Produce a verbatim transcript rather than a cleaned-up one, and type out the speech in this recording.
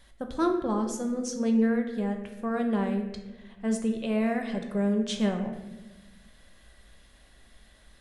The plum blossoms lingered yet for a night, as the air had grown chill.